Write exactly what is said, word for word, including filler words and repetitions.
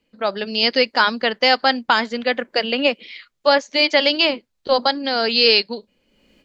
Problem नहीं है, तो एक काम करते हैं, अपन पांच दिन का ट्रिप कर लेंगे। फर्स्ट डे चलेंगे तो अपन अ, ये